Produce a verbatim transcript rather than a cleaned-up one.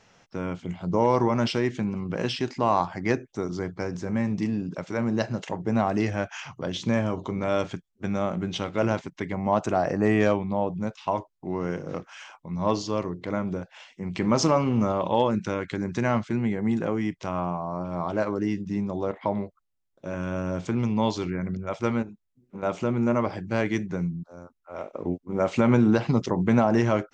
في الانحدار، وانا شايف ان مبقاش يطلع حاجات زي بتاعت زمان دي، الافلام اللي احنا اتربينا عليها وعشناها، وكنا في بن- بنشغلها في التجمعات العائلية ونقعد نضحك و- ونهزر والكلام ده. يمكن مثلا اه انت كلمتني عن فيلم جميل قوي بتاع علاء ولي الدين الله يرحمه. آه فيلم الناظر، يعني من الافلام من الافلام اللي انا بحبها جدا. آه ومن الافلام اللي احنا اتربينا عليها